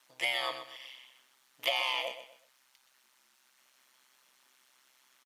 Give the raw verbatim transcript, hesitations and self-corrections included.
them that